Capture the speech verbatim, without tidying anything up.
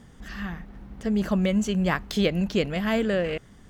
ค่ะถ้ามีคอมเมนต์จริงอยากเขียนเขียนไว้ให้เลย